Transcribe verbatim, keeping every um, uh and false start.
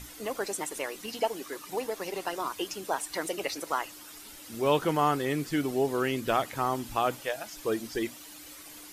No purchase necessary. V G W Group. Void where prohibited by law. eighteen plus. Terms and conditions apply. Welcome on into the Wolverine dot com podcast. Play it safe.